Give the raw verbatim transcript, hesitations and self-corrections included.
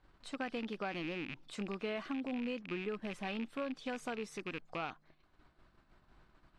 추가된 기관에는 중국의 항공 및 물류 회사인 프론티어 서비스 그룹과